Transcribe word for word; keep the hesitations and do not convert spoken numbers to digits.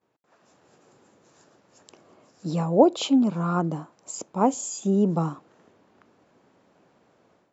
я очень рада спасибо